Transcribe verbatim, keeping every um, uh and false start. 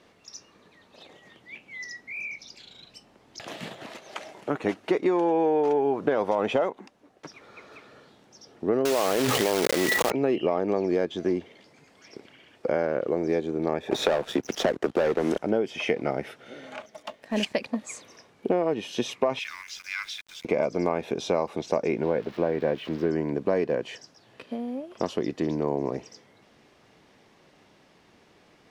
Okay, get your nail varnish out. Run a line along, and quite a neat line along the edge of the uh, along the edge of the knife itself, so you protect the blade. I, mean, I know it's a shit knife. Kind of thickness? No, just just splash it on so the acid doesn't get out the knife itself and start eating away at the blade edge and ruining the blade edge. Okay. That's what you do normally.